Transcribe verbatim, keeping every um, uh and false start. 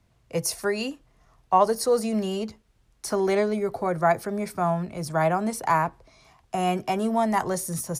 It's free. All the tools you need to literally record right from your phone is right on this app. And anyone that listens to